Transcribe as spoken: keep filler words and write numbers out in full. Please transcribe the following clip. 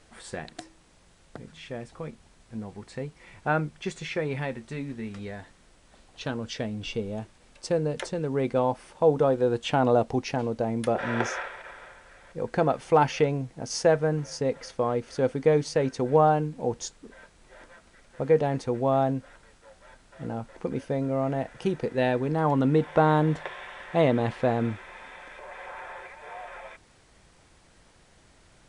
offset, which uh, is quite a novelty. Um, just to show you how to do the uh, channel change here, turn the turn the rig off, hold either the channel up or channel down buttons. It'll come up flashing a seven, six, five. So if we go say to one, or t I'll go down to one, and I'll put my finger on it, keep it there. We're now on the mid band, A M F M.